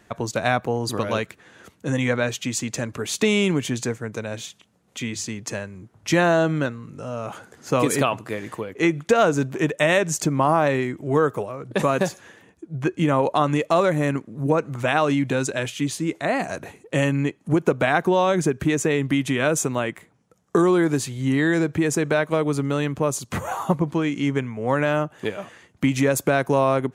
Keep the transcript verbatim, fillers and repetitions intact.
apples to apples, right. but like, and then you have S G C ten Pristine, which is different than S G C ten Gem, and uh, so it gets it, complicated quick. It does. It, it adds to my workload, but the, you know, on the other hand, what value does S G C add? And with the backlogs at P S A and B G S, and like earlier this year, the P S A backlog was a million plus. It's probably even more now. Yeah. B G S backlog